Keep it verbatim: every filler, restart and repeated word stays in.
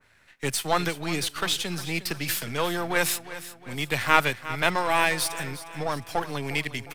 It's one that we as Christians need to be familiar with. We need to have it memorized, and more importantly, we need to be